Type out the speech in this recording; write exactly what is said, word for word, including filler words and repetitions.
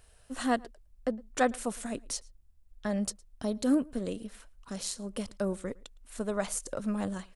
I've had a dreadful fright, and I don't believe I shall get over it for the rest of my life.